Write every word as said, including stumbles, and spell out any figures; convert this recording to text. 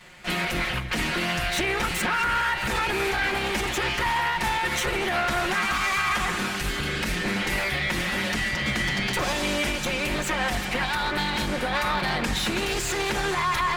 She works hard for the money, but you better treat her right. Twenty years have come and gone, and she's still alive.